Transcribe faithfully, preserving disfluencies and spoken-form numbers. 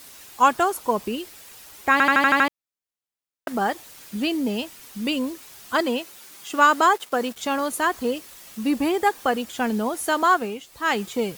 Otoscopy, ટાઈબર, Rinne, Bing અને Schwabach પરીક્ષણો સાથે વિભેદક પરીક્ષણનો સમાવેશ થાય છે.